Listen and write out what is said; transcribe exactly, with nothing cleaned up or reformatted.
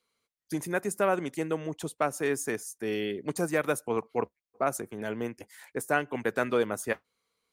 Cincinnati estaba admitiendo muchos pases, este, muchas yardas por, por pase finalmente. Estaban completando demasiado